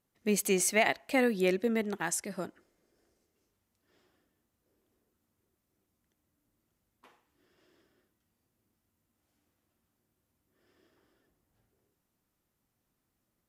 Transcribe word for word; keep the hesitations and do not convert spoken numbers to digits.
Hvis det er svært, kan du hjælpe med den raske hånd.